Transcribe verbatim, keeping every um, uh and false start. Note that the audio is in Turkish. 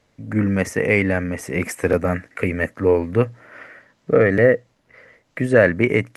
gülmesi, eğlenmesi ekstradan kıymetli oldu. Böyle güzel bir etkinlik